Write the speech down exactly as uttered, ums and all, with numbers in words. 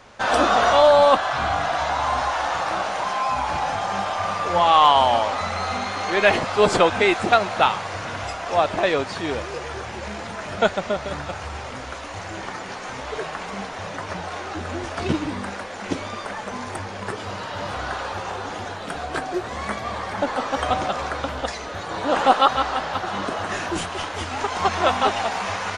哦，哇哦，原来桌球可以这样打，哇，太有趣了。哈哈哈哈哈！